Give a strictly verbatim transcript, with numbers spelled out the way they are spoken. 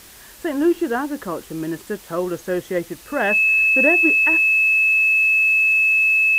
Saint Lucia's agriculture minister told Associated Press that every